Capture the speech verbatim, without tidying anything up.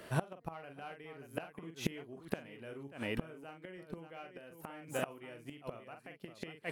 هغه په اړه لا ډېر زده کړو چې غوښتنه لرو، په ځانګړې توګه د ساینس او ریاضي په برخه کې چې